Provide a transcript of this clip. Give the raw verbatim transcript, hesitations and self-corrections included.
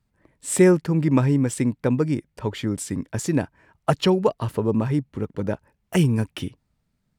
ꯁꯦꯜ-ꯊꯨꯝꯒꯤ ꯃꯍꯩ-ꯃꯁꯤꯡ ꯇꯝꯕꯒꯤ ꯊꯧꯁꯤꯜꯁꯤꯡ ꯑꯁꯤꯅ ꯑꯆꯧꯕ ꯑꯐꯕ ꯃꯍꯩ ꯄꯨꯔꯛꯄꯗ ꯑꯩ ꯉꯛꯈꯤ ꯫